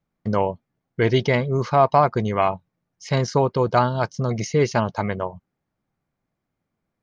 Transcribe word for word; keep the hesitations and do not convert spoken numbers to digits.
のウェリゲンウーファーパークには、戦争と弾圧の犠牲者のための